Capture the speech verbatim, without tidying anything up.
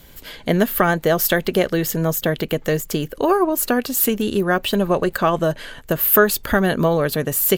in the front, they'll start to get loose and they'll start to get those teeth. Or we'll start to see the eruption of what we call the, the first permanent molars, or the